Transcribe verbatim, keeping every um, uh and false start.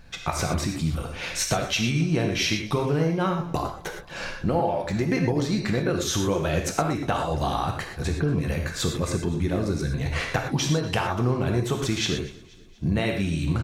A sám si kývl. Stačí jen šikovnej nápad. No, kdyby Bořík nebyl surovec a vytahovák, řekl Mirek, sotva se pozbíral ze země, tak už jsme dávno na něco přišli. Nevím,